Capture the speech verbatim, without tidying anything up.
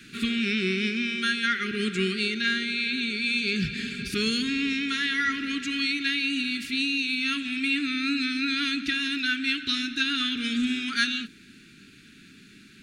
ثم يعرج إليه ثم يعرج إليه في يوم كان مقداره ألف